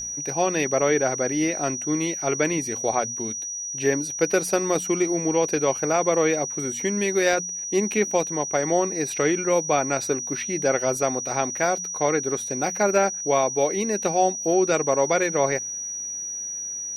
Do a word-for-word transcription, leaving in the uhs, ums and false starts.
امتحان برای رهبری آنتونی آلبانیزی خواهد بود. جیمز پترسن مسئول امورات داخله برای اپوزیسیون میگوید اینکه فاطمه پیمان اسرائیل را به نسل کشی در غزه متهم کرد کار درست نکرده و با این اتهام او در برابر راه